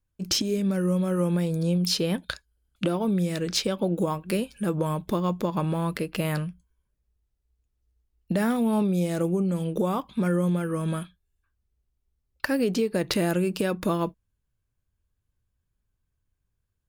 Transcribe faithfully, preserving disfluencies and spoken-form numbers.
Gitye ma rom aroma i nyim cik dok omyero cik ogwokgi labongo apokapoka mo keken dano weng omyero gunong gwok ma rom aroma ka gitye ka terogi ki apoka